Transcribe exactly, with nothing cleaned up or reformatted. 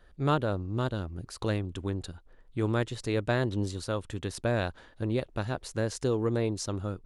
"Madam, madam," exclaimed De Winter, "your majesty abandons yourself to despair, and yet perhaps there still remains some hope.